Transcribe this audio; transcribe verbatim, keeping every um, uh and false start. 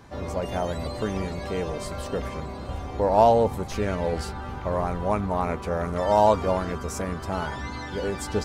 It was like having a premium cable subscription where all of the channels are on one monitor and they're all going at the same time. It's just